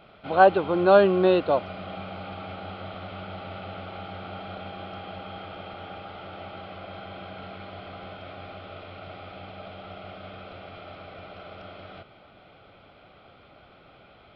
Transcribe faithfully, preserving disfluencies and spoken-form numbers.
Breite von neun Meter.